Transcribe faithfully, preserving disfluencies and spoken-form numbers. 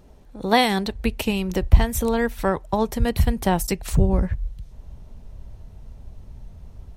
Land became the penciler for Ultimate Fantastic Four.